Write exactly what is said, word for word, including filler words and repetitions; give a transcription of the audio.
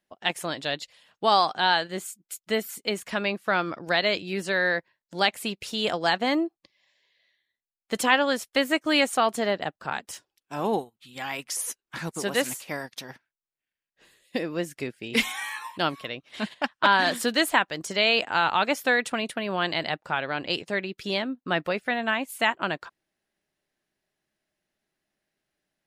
Excellent, Judge. Well, uh, this this is coming from Reddit user Lexi P eleven. The title is Physically Assaulted at Epcot. Oh, yikes. I hope it so wasn't this, a character. It was Goofy. No, I'm kidding. Uh, so this happened today, uh, August third, twenty twenty-one at Epcot around eight thirty p.m. My boyfriend and I sat on a